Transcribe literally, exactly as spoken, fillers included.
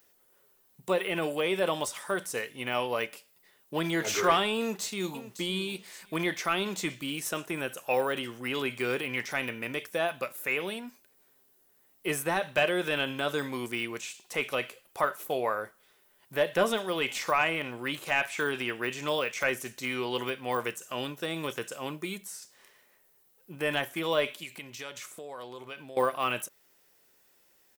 but in a way that almost hurts it, you know, like when you're Agreed. trying to be, when you're trying to be something that's already really good and you're trying to mimic that, but failing, is that better than another movie, which take like part four, that doesn't really try and recapture the original, it tries to do a little bit more of its own thing with its own beats, then I feel like you can judge four a little bit more on its